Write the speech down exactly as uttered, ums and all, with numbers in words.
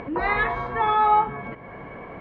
National